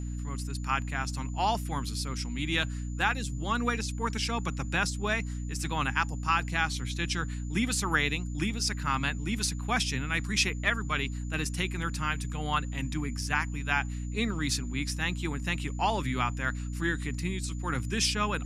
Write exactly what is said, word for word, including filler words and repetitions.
promotes this podcast on all forms of social media. That is one way to support the show, but the best way is to go on to Apple Podcasts or Stitcher, leave us a rating, leave us a comment, leave us a question, and I appreciate everybody that has taken their time to go on and do exactly that in recent weeks. Thank you, and thank you all of you out there for your continued support of this show and